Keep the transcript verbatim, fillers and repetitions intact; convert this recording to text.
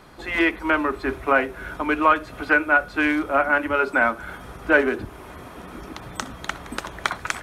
year commemorative plate, and we'd like to present that to uh, Andy Mellors now. David.